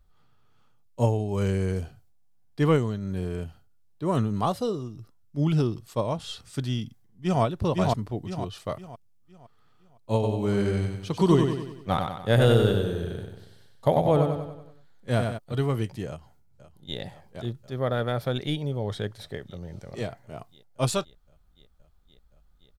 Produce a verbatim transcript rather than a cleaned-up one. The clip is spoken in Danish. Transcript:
Og øh, det var jo en, øh, det var en meget fed mulighed for os, fordi vi har aldrig prøvet at rejse med PokerTours før. Vi har, vi har, vi har. Og øh, så kunne du ikke? Nej, jeg havde øh, kobberbryllup. Ja, og det var vigtigere. Ja, yeah, det, det var der i hvert fald en i vores ægteskab, der mente det var. Ja, ja. Og så